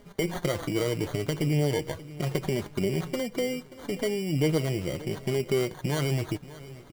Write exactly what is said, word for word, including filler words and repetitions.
extracții grave de sănătate din Europa. Asta ce ne spune? Ne spune că suntem dezorganizați, ne spune că nu avem un sistem